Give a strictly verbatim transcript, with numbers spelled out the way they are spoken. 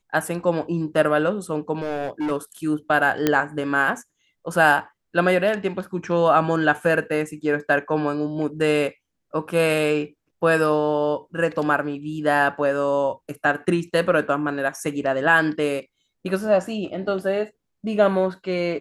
hacen como intervalos, son como los cues para las demás. O sea, la mayoría del tiempo escucho a Mon Laferte si quiero estar como en un mood de, ok, puedo retomar mi vida, puedo estar triste, pero de todas maneras seguir adelante y cosas así. Entonces, digamos que